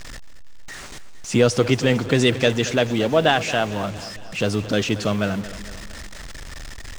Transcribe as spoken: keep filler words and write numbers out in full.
Sziasztok, itt vagyunk a középkezdés legújabb adásával, és ezúttal is itt van velem